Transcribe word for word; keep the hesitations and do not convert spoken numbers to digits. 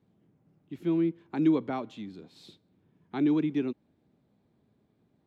You feel me? I knew about Jesus. I knew what he did on